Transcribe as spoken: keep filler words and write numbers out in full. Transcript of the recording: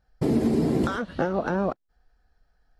Ow, ow, ow.